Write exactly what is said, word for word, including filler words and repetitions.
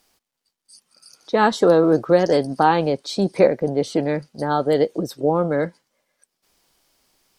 Joshua regretted buying a cheap air conditioner now that it was warmer.